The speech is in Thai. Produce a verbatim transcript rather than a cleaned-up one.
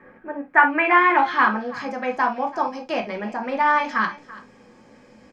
มันจำไม่ได้หรอกค่ะมันใครจะไปจำว่าจองแพ็กเกจไหนมันจำไม่ได้ค่ะ